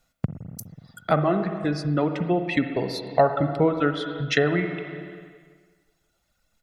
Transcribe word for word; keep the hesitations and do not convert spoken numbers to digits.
Among his notable pupils are composers Jerry